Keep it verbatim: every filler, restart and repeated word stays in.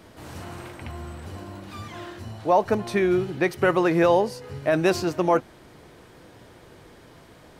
Welcome to Dick's Beverly Hills, and this is the more